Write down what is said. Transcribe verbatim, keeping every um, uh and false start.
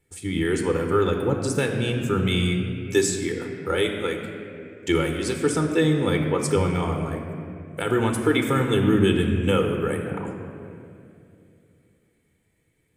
few years, whatever, like, what does that mean for me this year, right? Like, do I use it for something? Like, what's going on? Like, everyone's pretty firmly rooted in Node right now.